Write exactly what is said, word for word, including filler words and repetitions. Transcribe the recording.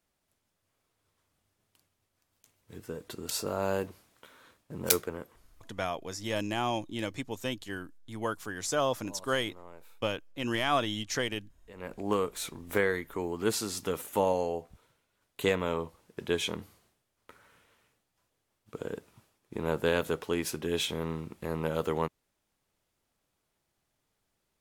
Move that to the side and open it. About was yeah now you know people think you're you work for yourself and it's great, but in reality you traded, and it looks very cool. This is the fall camo edition, but you know they have the police edition and the other one.